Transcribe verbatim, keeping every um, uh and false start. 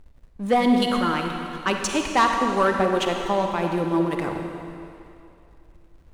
Then he cried, I take back the word by which I qualified you a moment ago.